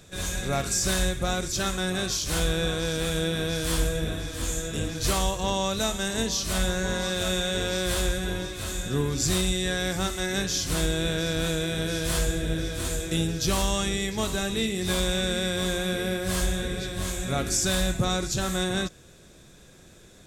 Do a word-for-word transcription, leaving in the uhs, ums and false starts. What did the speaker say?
رقص پرچم عشقه، اینجا عالم عشقه، روزی همه عشقه، اینجاییم و دلیله. رقص پرچم